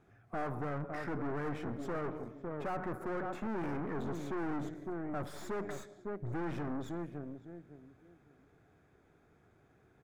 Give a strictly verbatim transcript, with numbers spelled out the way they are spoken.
of the tribulation. So chapter fourteen is a series of six visions